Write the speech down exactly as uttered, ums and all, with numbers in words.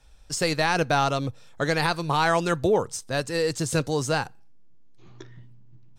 say that about him are going to have him higher on their boards. That's it's as simple as that.